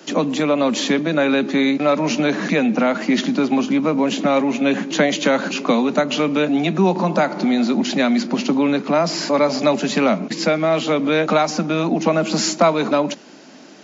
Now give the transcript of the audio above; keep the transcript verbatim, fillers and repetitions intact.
oddzielone od siebie, najlepiej na różnych piętrach, jeśli to jest możliwe, bądź na różnych częściach szkoły, tak żeby nie było kontaktu między uczniami z poszczególnych klas oraz z nauczycielami. Chcemy, żeby klasy były uczone przez stałych nauczycieli.